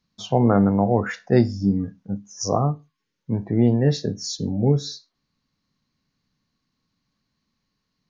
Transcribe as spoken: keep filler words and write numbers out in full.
Ṣṣumam n ɣuct agim d tẓa n twinas d semmus